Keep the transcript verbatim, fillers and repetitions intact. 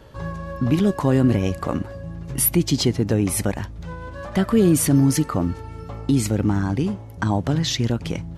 Bilo kojom rekom stići ćete do izvora. Tako je i sa muzikom. Izvor mali, a obale široke.